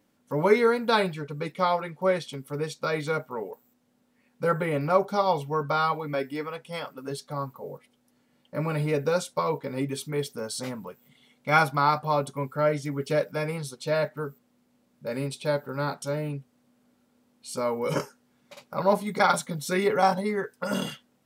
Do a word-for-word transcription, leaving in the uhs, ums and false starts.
For we are in danger to be called in question for this day's uproar, there being no cause whereby we may give an account to this concourse. And when he had thus spoken, he dismissed the assembly. Guys, my iPod's going crazy, which that, that ends the chapter. That ends chapter nineteen. So, uh, I don't know if you guys can see it right here.